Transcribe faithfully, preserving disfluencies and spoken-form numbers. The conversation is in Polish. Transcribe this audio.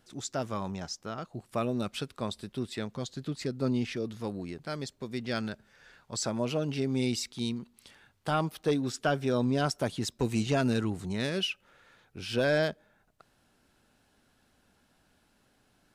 Ustawa o miastach, uchwalona przed konstytucją, konstytucja do niej się odwołuje. Tam jest powiedziane o samorządzie miejskim. Tam w tej ustawie o miastach jest powiedziane również, że